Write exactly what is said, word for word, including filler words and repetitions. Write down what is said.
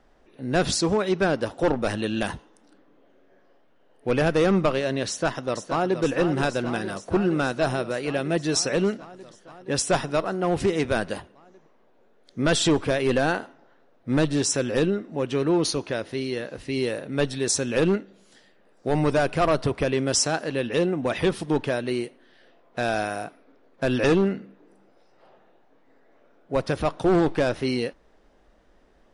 نفسه عبادة قربة لله، ولهذا ينبغي أن يستحضر طالب العلم هذا المعنى، كل ما ذهب إلى مجلس علم يستحضر أنه في عبادة. مشيك إلى مجلس العلم وجلوسك في في مجلس العلم ومذاكرتك لمسائل العلم وحفظك للعلم وتفقهك في